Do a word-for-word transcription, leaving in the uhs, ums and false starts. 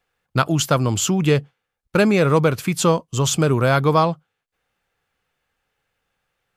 Na ústavnom súde premiér Robert Fico zo Smeru reagoval,